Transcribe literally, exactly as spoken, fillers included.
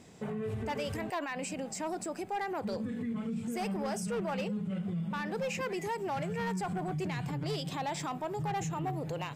তাতে এখানকার মানুষের উৎসাহ চোখে পড়ার মতো। শেখ ওয়াসরুল বলে, পাণ্ডবেশ্বর বিধায়ক নরেন্দ্রনাথ চক্রবর্তী না থাকলে এই খেলা সম্পন্ন করা সম্ভব হতো না।